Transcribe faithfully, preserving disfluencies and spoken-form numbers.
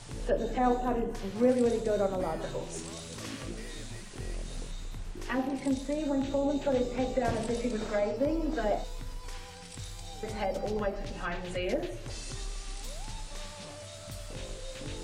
that the tail pad is really, really good on a larger horse. As you can see, when Foreman's got his head down as if he was grazing, but his head all the way to behind his ears.